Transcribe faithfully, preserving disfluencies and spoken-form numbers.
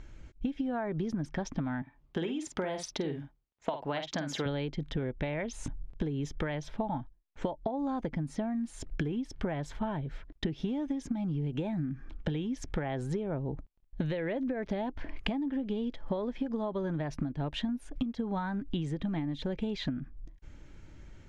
If you are a business customer, please press two. For questions related to repairs, please press four. For all other concerns, please press five. To hear this menu again, please press zero. The Redbird app can aggregate all of your global investment options into one easy-to-manage location.